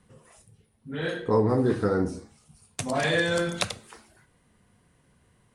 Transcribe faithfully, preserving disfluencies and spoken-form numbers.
Nee. Warum haben wir keins? Weil